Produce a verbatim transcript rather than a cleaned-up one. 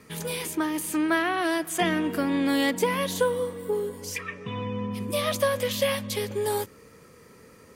Мне с моей самооценкой, но я держусь. И мне что-то шепчет, но